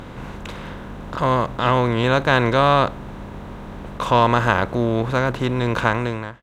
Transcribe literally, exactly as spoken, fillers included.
เขาเอาอย่างนี้แล้วกันก็คอมาหากูสักอาทิตย์หนึ่งครั้งหนึ่งนะ